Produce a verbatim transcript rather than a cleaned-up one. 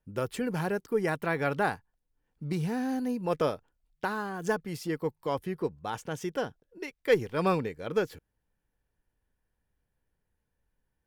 दक्षिण भारतको यात्रा गर्दा बिहानै म त ताजा पिसिएको कफीको बास्नासित निकै रमाउने गर्दछु।